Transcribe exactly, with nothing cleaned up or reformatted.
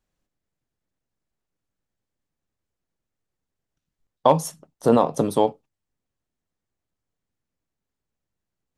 哦，是真的哦怎么说？